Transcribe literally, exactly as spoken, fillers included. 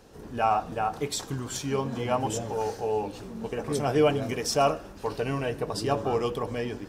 la, la exclusión, digamos, o, o, o que las personas deban ingresar por tener una discapacidad por otros medios distintos.